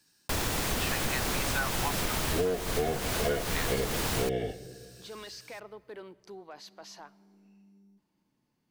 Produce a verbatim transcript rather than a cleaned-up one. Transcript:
Jo m'esquerdo per on tu vas passar.